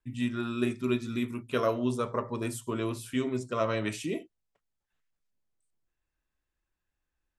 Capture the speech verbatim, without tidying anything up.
de leitura de livro que ela usa para poder escolher os filmes que ela vai investir?